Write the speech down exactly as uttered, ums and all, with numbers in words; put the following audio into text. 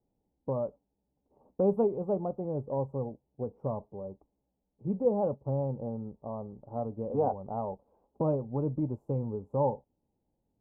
But but it's like it's like my thing is also with Trump, like he did have a plan and on how to get yeah. everyone out, but would it be the same result?